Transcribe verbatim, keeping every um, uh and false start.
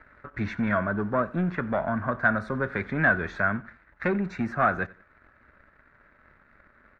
پیش می آمد و با اینکه با آنها تناسب فکری نداشتم، خیلی چیزها ازش